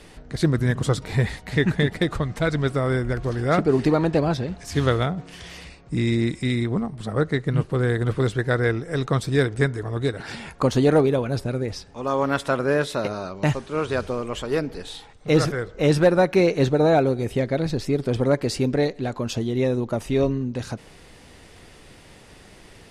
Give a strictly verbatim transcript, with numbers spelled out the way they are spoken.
que siempre tiene cosas que, que, que, que contar, siempre está de, de actualidad. Sí, pero últimamente más, ¿eh? Sí, verdad. Y, y bueno, pues a ver qué, qué nos puede qué nos puede explicar el, el conseller Vicente, cuando quiera. Conseller Rovira, buenas tardes. Hola, buenas tardes a vosotros y a todos los oyentes. Es, es verdad que es verdad lo que decía Carles, es cierto, es verdad que siempre la Consellería de Educación deja